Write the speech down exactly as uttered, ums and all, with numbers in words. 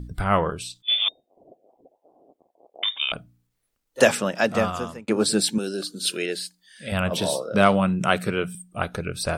the powers. But, definitely, I definitely um, think it was the smoothest and sweetest. And I just that one, I could have, I could have sat